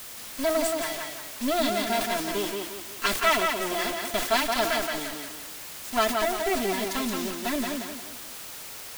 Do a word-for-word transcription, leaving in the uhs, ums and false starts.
नमस्कार, मी अनघा कांबळे. आता ऐकूया सकाळच्या बातम्या. स्वातंत्र्य दिनाच्या निमित्तानं